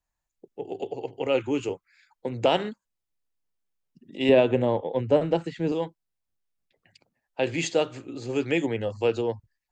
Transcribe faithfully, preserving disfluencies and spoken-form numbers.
o o oder El Gujo. Und dann ja, genau. Und dann dachte ich mir so halt, wie stark w so wird Megumin noch? Weil so